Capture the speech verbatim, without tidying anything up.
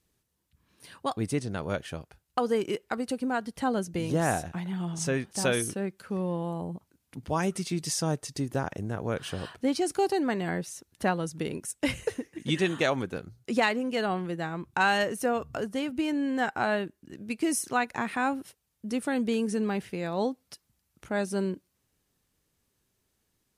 Well, we did in that workshop. Oh, they are we talking about the tellers beings? Yeah, I know. So, that's so, so cool. Why did you decide to do that in that workshop? They just got on my nerves, tellers beings. You didn't get on with them? Yeah, I didn't get on with them. Uh, so they've been uh, because like I have different beings in my field present